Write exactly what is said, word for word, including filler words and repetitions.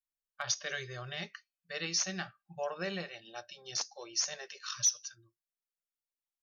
Asteroide honek bere izena Bordeleren latinezko izenetik jasotzen du.